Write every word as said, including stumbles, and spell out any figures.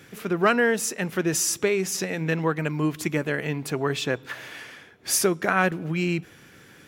For the runners and for this space, and then we're going to move together into worship. So God, we